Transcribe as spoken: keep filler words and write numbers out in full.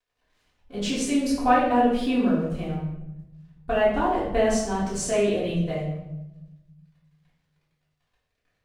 and she seems quite out of humor with him, but I thought it best not to say anything.